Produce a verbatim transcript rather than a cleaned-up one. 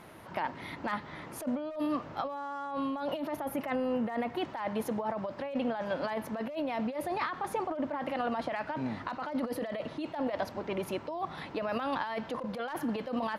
Nah, sebelum uh, menginvestasikan dana kita di sebuah robot trading dan lain sebagainya, biasanya apa sih yang perlu diperhatikan oleh masyarakat? Hmm. Apakah juga sudah ada hitam di atas putih di situ yang memang uh, cukup jelas begitu mengatur